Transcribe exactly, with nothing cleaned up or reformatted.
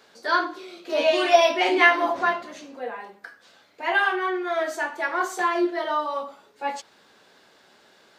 che pure prendiamo quattro cinque like. Però non saltiamo assai, però facciamo.